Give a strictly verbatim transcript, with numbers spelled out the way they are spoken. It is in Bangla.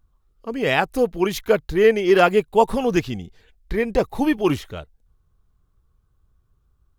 আমি এত পরিষ্কার ট্রেন এর আগে কখনো দেখিনি! ট্রেনটা খুবই পরিষ্কার!